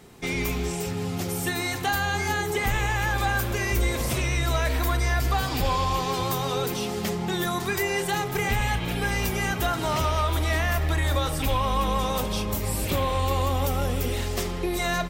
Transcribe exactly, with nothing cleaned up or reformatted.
Святая Дева, ты не в силах мне помочь. Любви запретной не дано мне превозмочь. Стой, не